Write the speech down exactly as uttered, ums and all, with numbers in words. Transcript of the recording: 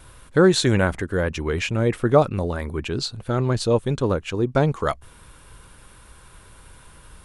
Very soon after graduation, I had forgotten the languages and found myself intellectually bankrupt.